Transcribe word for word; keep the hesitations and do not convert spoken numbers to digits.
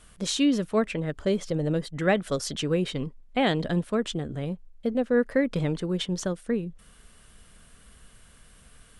The shoes of fortune had placed him in the most dreadful situation, and, unfortunately, it never occurred to him to wish himself free.